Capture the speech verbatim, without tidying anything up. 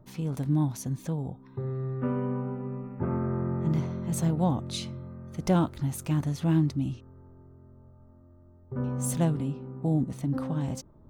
field of moss and thaw. And as I watch, the darkness gathers round me, slowly, warmth and quiet,